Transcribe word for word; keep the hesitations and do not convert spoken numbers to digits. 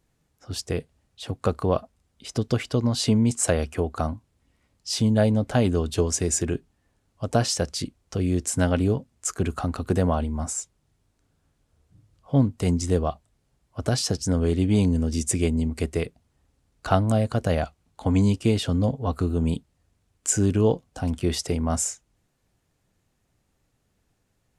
そして触覚は人と人の親密さや共感、信頼の態度を醸成する私たちというつながりを作る感覚でもあります。本展示では私たちのウェルビーイングの実現に向けて考え方やコミュニケーションの枠組み、ツールを探求しています。